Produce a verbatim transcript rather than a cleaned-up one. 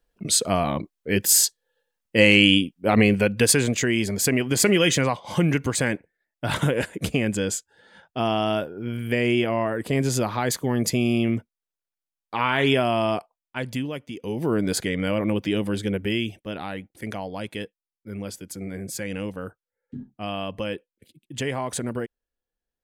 Um, it's a, I mean, the decision trees and the simu- the simulation is a hundred percent Kansas. Uh, they are Kansas is a high scoring team. I uh I do like the over in this game though. I don't know what the over is going to be, but I think I'll like it unless it's an insane over. Uh, but Jayhawks are number eight.